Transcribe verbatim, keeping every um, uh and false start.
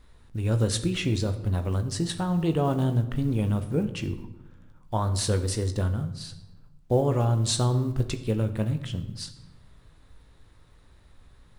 The other species of benevolence is founded on an opinion of virtue, on services done us, or on some particular connections.